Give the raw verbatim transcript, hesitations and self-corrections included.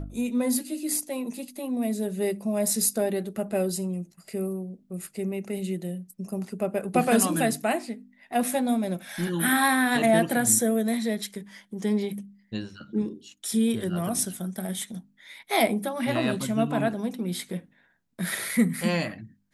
E, mas o que que isso tem, o que que tem mais a ver com essa história do papelzinho? Porque eu, eu fiquei meio perdida. em Como que o papel, o O papelzinho faz fenômeno. parte? É o fenômeno. Não, Ah, é é a pelo fenômeno. atração energética. Entendi. Hum, Exatamente. Que, nossa, Exatamente. fantástico. É, então E aí, a realmente é partir uma do parada momento. muito mística. É.